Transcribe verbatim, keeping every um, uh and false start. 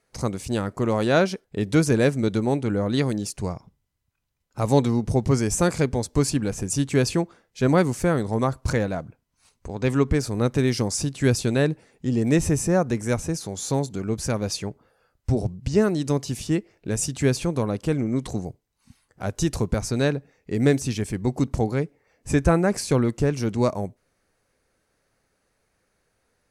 en train de finir un coloriage et deux élèves me demandent de leur lire une histoire. Avant de vous proposer cinq réponses possibles à cette situation, j'aimerais vous faire une remarque préalable. Pour développer son intelligence situationnelle, il est nécessaire d'exercer son sens de l'observation pour bien identifier la situation dans laquelle nous nous trouvons. À titre personnel, et même si j'ai fait beaucoup de progrès, c'est un axe sur lequel je dois en